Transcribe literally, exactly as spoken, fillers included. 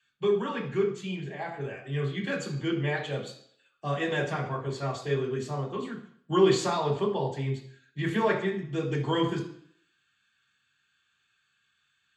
but really good teams after that. You know, you've had some good matchups uh, in that time, Park Hills South, Staley, Lee Summit. Those are really solid football teams. Do you feel like the, the, the growth is